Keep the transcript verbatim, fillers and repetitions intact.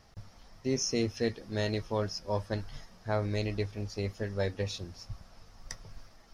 These Seifert manifolds often have many different Seifert vibrations.